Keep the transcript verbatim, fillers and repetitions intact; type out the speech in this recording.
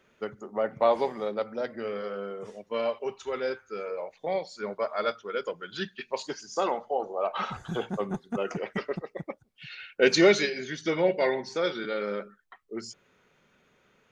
Bah, par exemple, la, la blague, euh, on va aux toilettes euh, en France et on va à la toilette en Belgique, parce que c'est sale en France, voilà. Et tu vois, justement, en parlant de ça, j'ai la, aussi